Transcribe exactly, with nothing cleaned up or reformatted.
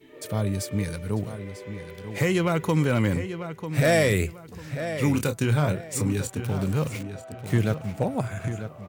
Sveriges medieberoende. Hej och välkommen Benjamin. Hej och välkommen. Hej. Hej. Roligt att du är här som gäst i podden Hörs. Kul att vara här.